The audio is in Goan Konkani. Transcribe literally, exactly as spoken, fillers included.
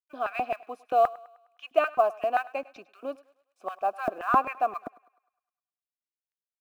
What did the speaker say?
हांवें हें पुस्तक कित्याक वाचलें ना तें चिंतूनच स्वताचो राग येता म्हाका.